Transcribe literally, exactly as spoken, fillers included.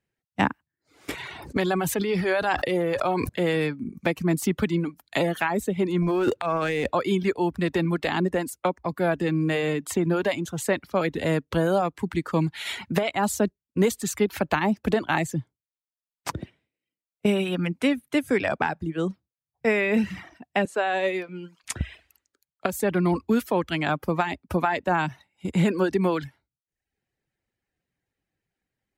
Ja. Men lad mig så lige høre dig øh, om, øh, hvad kan man sige, på din øh, rejse hen imod og, øh, og egentlig åbne den moderne dans op og gøre den øh, til noget, der er interessant for et øh, bredere publikum. Hvad er så næste skridt for dig på den rejse? Øh, jamen, det, det føler jeg bare at blive ved. Øh, altså... Øh... Og ser du nogle udfordringer på vej, på vej der hen mod det mål?